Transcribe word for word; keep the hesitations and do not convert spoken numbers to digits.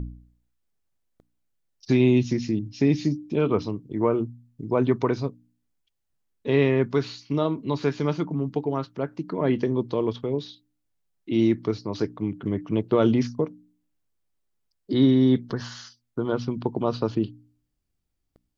Sí, sí, sí, sí, sí, tienes razón. Igual, igual yo por eso. Eh, pues no, no sé, se me hace como un poco más práctico. Ahí tengo todos los juegos y pues no sé, como que me conecto al Discord y pues se me hace un poco más fácil.